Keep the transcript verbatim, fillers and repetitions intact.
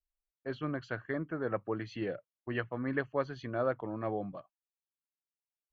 Es un ex agente de la policía, cuya familia fue asesinada con una bomba.